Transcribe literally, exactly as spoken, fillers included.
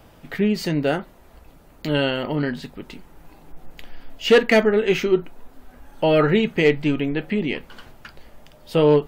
decrease in the uh, owner's equity. Share capital issued or repaid during the period. So